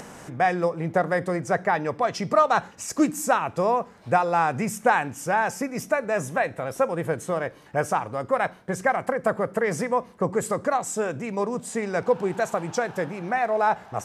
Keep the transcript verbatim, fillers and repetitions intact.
Bello l'intervento di Zaccagno, poi ci prova squizzato dalla distanza, si distende Sventola, estremo difensore eh, sardo. Ancora Pescara, trentaquattresimo, con questo cross di Moruzzi, il colpo di testa vincente di Merola. Ma